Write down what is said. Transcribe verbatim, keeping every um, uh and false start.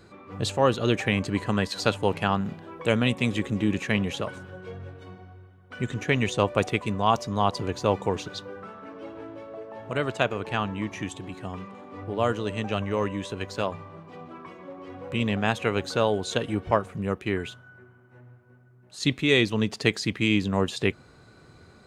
As far as other training to become a successful accountant, there are many things you can do to train yourself. You can train yourself by taking lots and lots of Excel courses. Whatever type of accountant you choose to become will largely hinge on your use of Excel. Being a master of Excel will set you apart from your peers. C P As will need to take C P Es in order to stay